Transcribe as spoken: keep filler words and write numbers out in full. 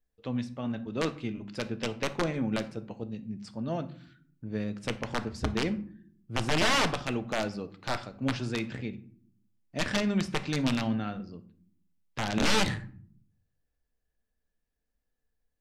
אותו מספר נקודות, כאילו קצת יותר טקואים, אולי קצת פחות ניצחונות וקצת פחות הפסדים, וזה לא היה בחלוקה הזאת, ככה, כמו שזה התחיל. איך היינו מסתכלים על העונה הזאת? תהליך?